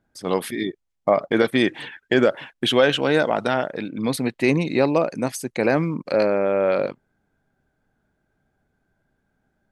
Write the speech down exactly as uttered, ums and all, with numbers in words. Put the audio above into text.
بس لو في ايه، اه ايه ده في ايه، ايه ده، شويه شويه بعدها الموسم التاني يلا نفس الكلام. آه